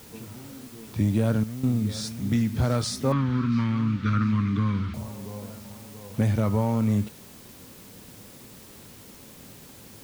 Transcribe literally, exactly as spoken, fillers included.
دیگر نیست بی پرستار ماند درمانگاه. مهربانی